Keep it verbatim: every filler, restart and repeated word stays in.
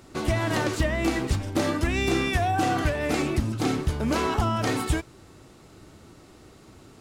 Can I change or rearrange? My heart is true.